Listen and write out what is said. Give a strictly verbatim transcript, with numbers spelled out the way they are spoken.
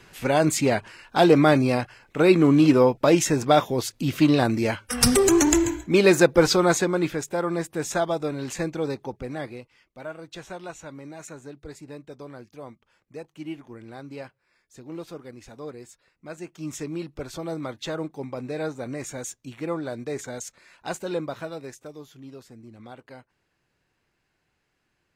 Francia, Alemania, Reino Unido, Países Bajos y Finlandia. Miles de personas se manifestaron este sábado en el centro de Copenhague para rechazar las amenazas del presidente Donald Trump de adquirir Groenlandia. Según los organizadores, más de quince mil personas marcharon con banderas danesas y groenlandesas hasta la Embajada de Estados Unidos en Dinamarca.